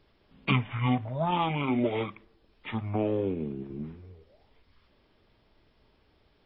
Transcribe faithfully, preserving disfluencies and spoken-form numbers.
If you'd really like to know